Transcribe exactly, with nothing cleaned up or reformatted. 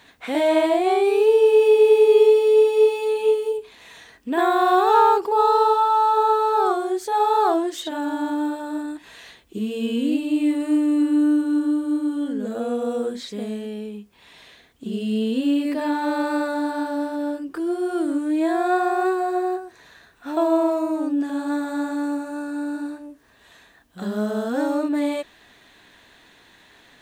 Hej, na głos Osha i uloshe i gaguya hona ame